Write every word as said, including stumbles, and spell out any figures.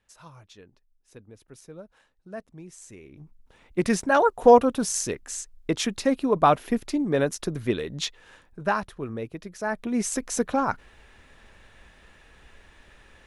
"Sergeant," said Miss Priscilla, "let me see. It is now a quarter to six. It should take you about fifteen minutes to the village. That will make it exactly six o'clock."